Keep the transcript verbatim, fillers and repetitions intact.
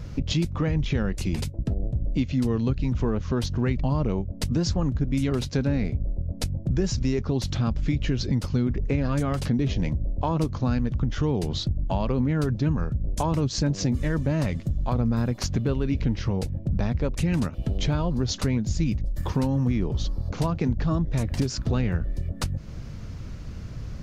Jeep Grand Cherokee. If you are looking for a first-rate auto, this one could be yours today. This vehicle's top features include A I R conditioning, auto climate controls, auto mirror dimmer, auto sensing airbag, automatic stability control, backup camera, child restraint seat, chrome wheels, clock and compact disc player.